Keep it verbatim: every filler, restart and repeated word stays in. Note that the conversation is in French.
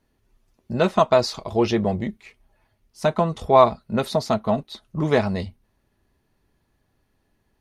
neuf impasse Roger Bambuc, cinquante-trois, neuf cent cinquante, Louvernay